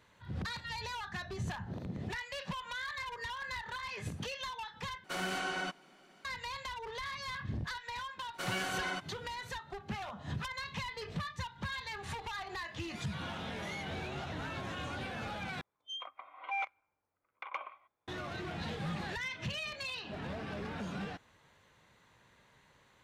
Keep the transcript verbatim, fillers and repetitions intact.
Anaelewa kabisa. Na ndipo maana unaona rais kila wakati anaenda Ulaya, ameomba pesa, tumeweza kupewa. Manake alipata pale mfuko haina kitu. Lakini